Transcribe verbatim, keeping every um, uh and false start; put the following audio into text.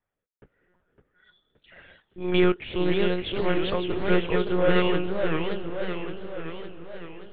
Mute the instruments on the bridge of the rail.